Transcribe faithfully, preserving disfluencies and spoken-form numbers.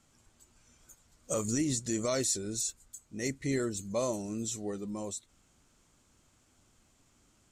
Of these devices, Napier's bones were the most